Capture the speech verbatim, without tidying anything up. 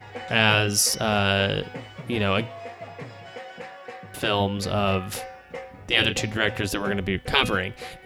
as uh, you know, a, films of the other two directors that we're going to be covering.